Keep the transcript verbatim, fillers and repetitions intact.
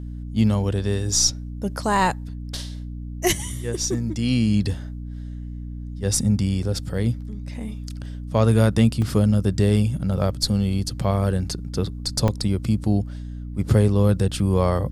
You know what it is. The clap. Yes, indeed. Yes, indeed. Let's pray. Okay. Father God, thank you for another day, another opportunity to pod and to, to, to talk to your people. We pray, Lord, that you are